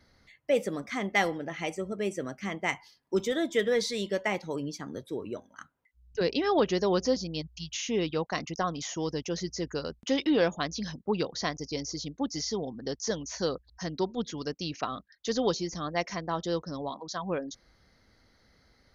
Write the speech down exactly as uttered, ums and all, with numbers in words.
被怎么看待，我们的孩子会被怎么看待，我觉得绝对是一个带头影响的作用啦。对，因为我觉得我这几年的确有感觉到你说的就是这个，就是育儿环境很不友善这件事情，不只是我们的政策很多不足的地方，就是我其实常常在看到，就是可能网络上会有人